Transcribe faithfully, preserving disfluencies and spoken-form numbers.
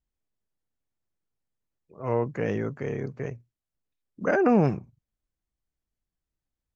Ok, ok, ok. Bueno,